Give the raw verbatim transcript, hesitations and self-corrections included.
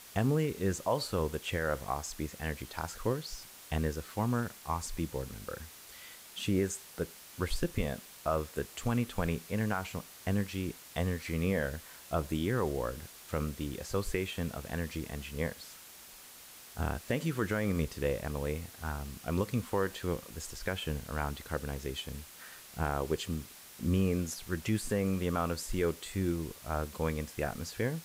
Emily is also the chair of OSPI's Energy Task Force and is a former OSPI board member. She is the recipient of the twenty twenty International Energy Engineer of the Year Award from the Association of Energy Engineers. Uh, thank you for joining me today, Emily. Um, I'm looking forward to this discussion around decarbonization, uh, which m- means reducing the amount of C O two uh, going into the atmosphere